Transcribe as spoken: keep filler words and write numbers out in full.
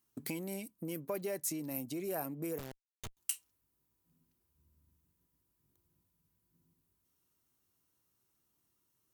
kínní ni bọ́jẹ́ẹ̀tì Nàìjíríà ń gbéra.